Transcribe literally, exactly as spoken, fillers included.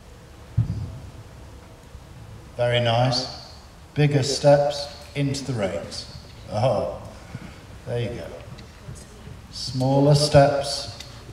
Very nice. Bigger steps into the reins. Oh, there you go. Smaller steps